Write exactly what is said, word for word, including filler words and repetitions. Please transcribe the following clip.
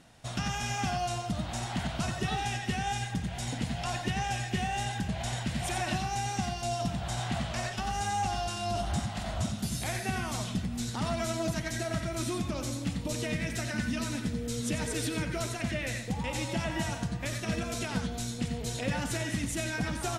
Una cosa que en Italia está loca, el hacer insieme a nosotros.